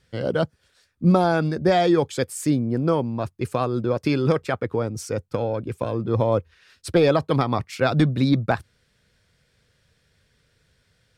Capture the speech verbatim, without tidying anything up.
Men det är ju också ett signum att ifall du har tillhört Chapecoense ett tag, ifall du har spelat de här matcherna, du blir bättre.